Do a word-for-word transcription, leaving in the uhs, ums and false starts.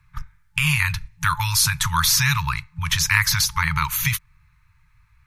And they're all sent to our satellite, which is accessed by about fifty